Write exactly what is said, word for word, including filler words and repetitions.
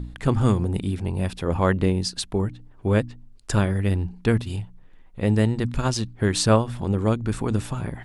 come home in the evening after a hard day's sport, wet, tired, and dirty, and then deposit herself on the rug before the fire.